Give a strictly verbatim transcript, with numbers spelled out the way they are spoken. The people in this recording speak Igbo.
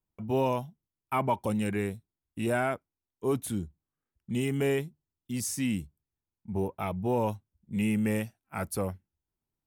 abụọ agbakọnyere ya otu n'ime isii bụ abụọ n'ime atọ.